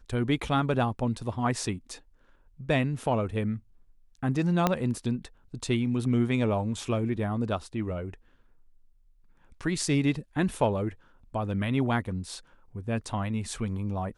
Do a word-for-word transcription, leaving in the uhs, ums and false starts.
Toby clambered up onto the high seat. Ben followed him, and in another instant the team was moving along slowly down the dusty road, preceded and followed by the many wagons with their tiny swinging lights.